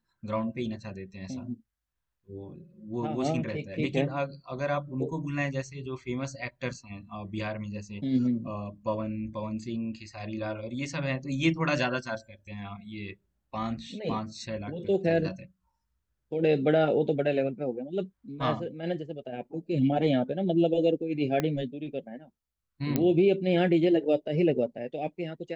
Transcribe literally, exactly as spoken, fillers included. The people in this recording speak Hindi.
ग्राउंड पे ही नचा देते हैं ऐसा। हम्म, तो वो हाँ वो हाँ, सीन ठीक रहता है। ठीक है। लेकिन अग, अगर आप तो उनको बुलाएं, जैसे जो फेमस एक्टर्स हैं अ, बिहार में, जैसे अ, हम्म हम्म, पवन पवन सिंह, खेसारी लाल और ये सब हैं, तो ये थोड़ा ज्यादा चार्ज करते हैं। ये पाँच नहीं पाँच छह लाख वो पे तो चल खैर जाते हैं। थोड़े बड़ा, वो तो बड़े लेवल पे हो गया। मतलब मैं हाँ। मैंने जैसे बताया आपको कि हमारे यहाँ पे ना, मतलब अगर कोई दिहाड़ी मजदूरी कर रहा है ना, हम्म। वो भी अपने यहाँ डीजे लगवाता ही लगवाता है। तो आपके यहाँ कुछ